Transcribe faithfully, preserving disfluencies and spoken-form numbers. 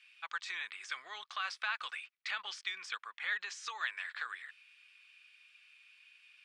opportunities, and world-class faculty, Temple students are prepared to soar in their career.